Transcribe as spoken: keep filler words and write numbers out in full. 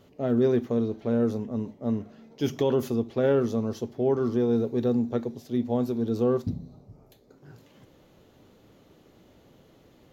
I'm really proud of the players and, and, and just gutted for the players and our supporters really that we didn't pick up the three points that we deserved.